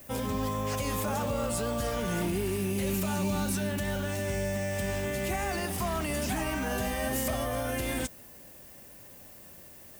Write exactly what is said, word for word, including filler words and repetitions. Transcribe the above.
If I wasn't L A, if I wasn't L A, California dreaming.